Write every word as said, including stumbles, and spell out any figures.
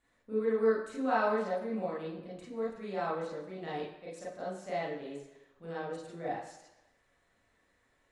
We were to work two hours every morning and two or three hours every night, except on Saturdays when I was to rest.